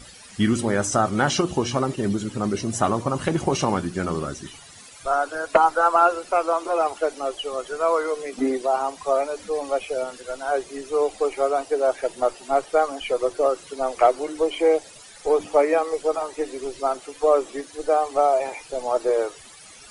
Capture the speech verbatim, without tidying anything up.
دیروز میسر نشد. خوشحالم که امروز میتونم بهشون سلام کنم. خیلی خوش آمدید جناب وزیر. بله، بنده هم عرض سلام دارم خدمت شما جناب آقای امیدی و همکارانتون و شنوندگان عزیز و خوشحالم که در خدمتتون هستم. انشالله کارتونم قبول باشه. عذرخواهی هم میکنم که دیروز من تو بازدید بودم و احتمال